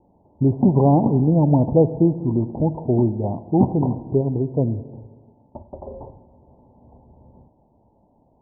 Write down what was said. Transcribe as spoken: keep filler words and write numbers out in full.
Le souverain est néanmoins placé sous le contrôle d'un haut commissaire britannique.